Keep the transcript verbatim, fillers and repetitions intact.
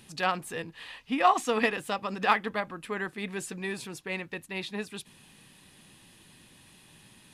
Johnson. He also hit us up on the Doctor Pepper Twitter feed with some news from Spain and Fitz Nation. His response